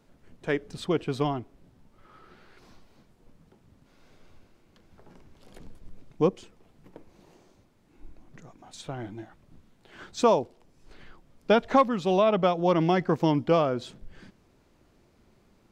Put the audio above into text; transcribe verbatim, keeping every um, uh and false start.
tape the switches on. Whoops. Drop my sign there. So that covers a lot about what a microphone does.